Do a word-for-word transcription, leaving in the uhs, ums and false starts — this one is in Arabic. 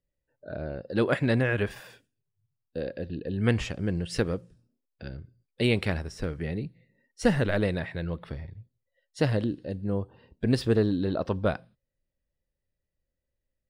لو احنا نعرف المنشأ منه السبب ايا كان هذا السبب يعني سهل علينا احنا نوقفه. يعني سهل انه بالنسبه للاطباء